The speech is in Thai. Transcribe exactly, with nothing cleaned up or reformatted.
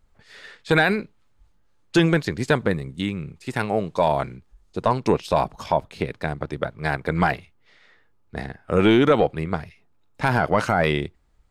ฉะนั้นจึงเป็นสิ่งที่จำเป็นอย่างยิ่งที่ทั้งองค์กรจะต้องตรวจสอบขอบเขตการปฏิบัติงานกันใหม่นะหรือระบบนี้ใหม่ถ้าหากว่าใคร